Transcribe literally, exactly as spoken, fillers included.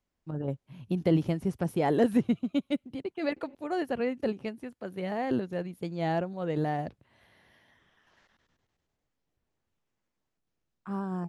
Como de inteligencia espacial, así. Tiene que ver con puro desarrollo de inteligencia espacial, o sea, diseñar, modelar.